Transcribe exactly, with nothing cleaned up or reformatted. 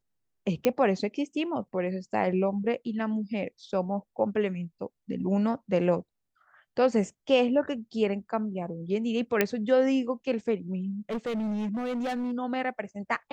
Es que por eso existimos, por eso está el hombre y la mujer, somos complemento del uno del otro. Entonces, ¿qué es lo que quieren cambiar hoy en día? Y por eso yo digo que el feminismo, el feminismo hoy en día a mí no me representa